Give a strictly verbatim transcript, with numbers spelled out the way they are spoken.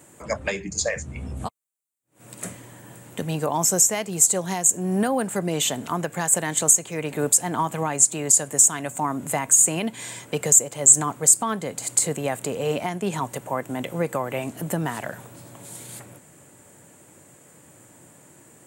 mag-apply dito sa F A. Domingo also said he still has no information on the Presidential Security Group's unauthorized use of the Sinopharm vaccine because it has not responded to the F D A and the Health Department regarding the matter.